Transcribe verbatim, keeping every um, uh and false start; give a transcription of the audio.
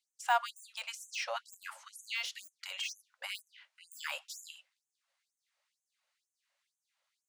سوای انگلیس شد یا فوزیش تبدیل شد به نایکی.